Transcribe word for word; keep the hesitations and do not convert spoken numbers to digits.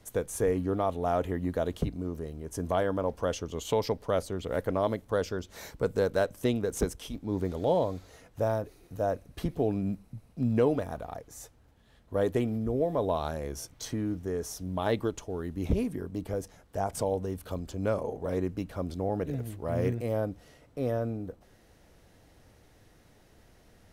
that say you're not allowed here, you got to keep moving. It's environmental pressures or social pressures or economic pressures, but that, that thing that says keep moving along, that, that people n nomadize, right? They normalize to this migratory behavior because that's all they've come to know, right? It becomes normative, mm-hmm. right? And, and